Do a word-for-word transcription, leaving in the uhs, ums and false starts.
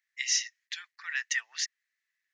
Et ces deux collatéraux